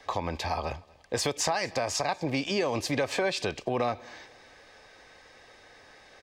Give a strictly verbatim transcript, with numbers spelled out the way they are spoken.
Kommentare. Es wird Zeit, dass Ratten wie ihr uns wieder fürchtet. Oder